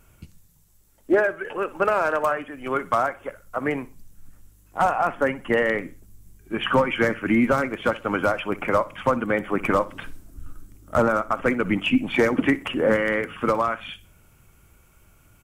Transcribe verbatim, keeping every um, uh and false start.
Yeah, but when I analyse it and you look back, I mean, I, I think uh, the Scottish referees, I think the system is actually corrupt, fundamentally corrupt. And I, I think they've been cheating Celtic uh, for the last